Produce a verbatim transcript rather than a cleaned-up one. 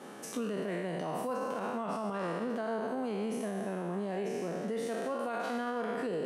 Destul de frecvent. Au fost, acum sau mai mult, dar cum există în România riscul? Deci se pot vaccina oricând.